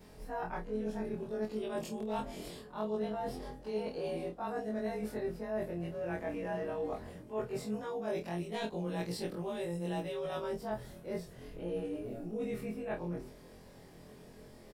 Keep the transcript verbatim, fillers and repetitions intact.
aquellos agricultores que llevan su uva a bodegas que eh, pagan de manera diferenciada dependiendo de la calidad de la uva, porque sin una uva de calidad como la que se promueve desde la D O La Mancha es eh, muy difícil la comercialización.